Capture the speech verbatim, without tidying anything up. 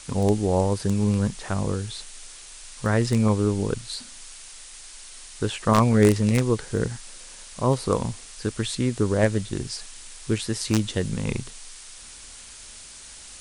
old walls and moonlit towers, rising over the woods. The strong rays enabled her, also, to perceive the ravages which the siege had made.